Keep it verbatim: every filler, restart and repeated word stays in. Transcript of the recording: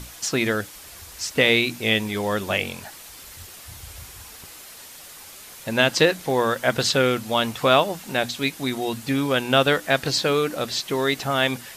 leader, stay in your lane. And that's it for episode one twelve. Next week we will do another episode of Storytime